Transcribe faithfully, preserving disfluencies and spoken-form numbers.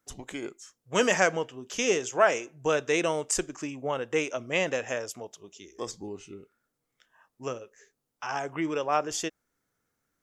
multiple kids. Women have multiple kids, right? But they don't typically want to date a man that has multiple kids. That's bullshit. Look, I agree with a lot of the shit